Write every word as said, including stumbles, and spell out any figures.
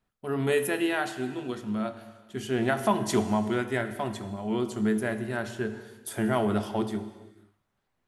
我准备在地下室弄个什么，就是人家放酒嘛，不是在地下室放酒嘛，我准备在地下室存上我的好酒。